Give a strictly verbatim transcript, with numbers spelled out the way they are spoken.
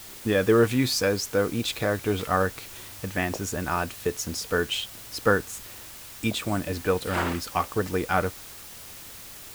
Yeah, the review says, though, each character's arc advances in odd fits and spurts, spurts. Each one is built around these awkwardly out of